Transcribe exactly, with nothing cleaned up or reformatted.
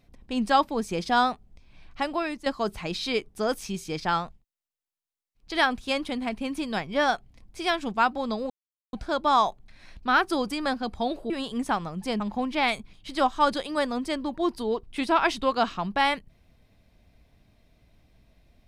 并交付协商。韩国瑜最后才是择期协商。这两天全台天气暖热，气象署发布浓雾特报，马祖、金门和澎湖云影响能见航空站，十九号就因为能见度不足，取消二十多个航班。